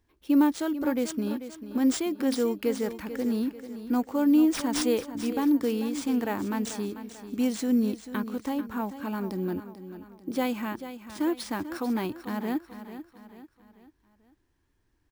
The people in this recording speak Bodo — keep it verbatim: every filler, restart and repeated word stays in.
हिमाचल प्रदेशनि मोनसे गोजौ गेजेर थाखोनि नखरनि सासे बिबान गैयै सेंग्रा मानसि बिरजुनि आखुथाय फाव खालामदोंमोन, जायहा फिसा फिसा खावनाय आरो